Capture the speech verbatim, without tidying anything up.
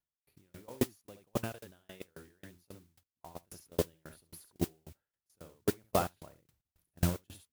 you know, you're always like going out at night, or you're in some office building or some school. So bring a flashlight, and I would just